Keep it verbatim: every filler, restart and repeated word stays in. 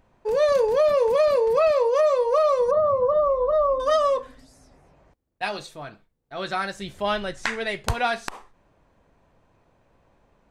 That was fun. That was honestly fun. Let's see where they put us.